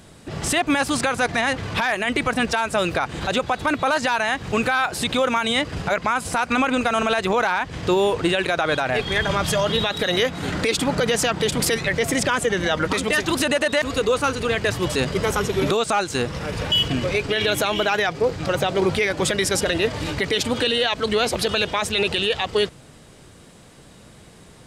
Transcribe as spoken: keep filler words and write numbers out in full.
Safe महसूस कर सकते हैं, है नब्बे परसेंट चांस है उनका। और जो पचपन प्लस जा रहे हैं उनका सिक्योर मानिए, अगर पाँच सात नंबर भी उनका नॉर्मलाइज हो रहा है तो रिजल्ट का दावेदार है। एक मिनट, हम आपसे और भी बात करेंगे। टेक्स्ट बुक का जैसे आप टेस्ट बुक से टेस्ट सीरीज कहाँ से देते थे आप लोग? टेस्ट बुक टेस्ट बुक से देते थे, दो साल से जुड़े हैं टेस्ट बुक से। कितना साल से? दो साल से। अच्छा, तो एक मिनट जैसा हम बता दें आपको, थोड़ा सा आप लोग रुकिएगा, क्वेश्चन डिस्कस करेंगे कि टेक्स्ट बुक के लिए आप लोग जो है सबसे पहले पास लेने के लिए आपको एक